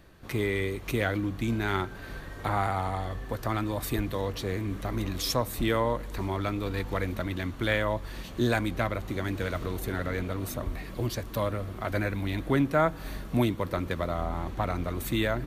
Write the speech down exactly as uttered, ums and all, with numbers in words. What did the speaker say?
que, que aglutina a, pues estamos hablando de doscientos ochenta mil socios, estamos hablando de cuarenta mil empleos, la mitad prácticamente de la producción agraria andaluza, un sector a tener muy en cuenta, muy importante para, para Andalucía.